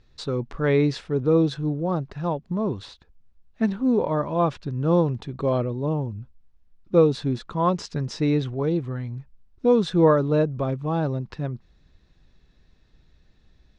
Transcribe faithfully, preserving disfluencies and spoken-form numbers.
so prays for those who want help most, and who are often known to God alone, those whose constancy is wavering, those who are led by violent temptation.